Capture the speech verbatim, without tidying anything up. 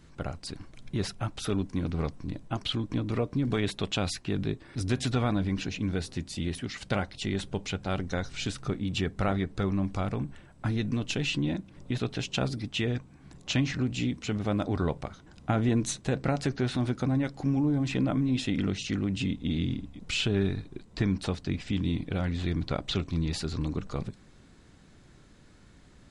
pracy. Jest absolutnie odwrotnie. Absolutnie odwrotnie, bo jest to czas, kiedy zdecydowana większość inwestycji jest już w trakcie, jest po przetargach, wszystko idzie prawie pełną parą, a jednocześnie jest to też czas, gdzie część ludzi przebywa na urlopach. A więc te prace, które są wykonane, kumulują się na mniejszej ilości ludzi i przy tym, co w tej chwili realizujemy, to absolutnie nie jest sezon ogórkowy.